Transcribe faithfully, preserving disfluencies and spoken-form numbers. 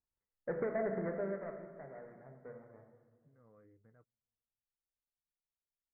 Es que dale, si yo te doy otra pista, lo adivinas enseguida. No, eh, me la...